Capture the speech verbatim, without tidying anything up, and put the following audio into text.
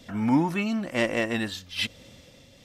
moving and, and is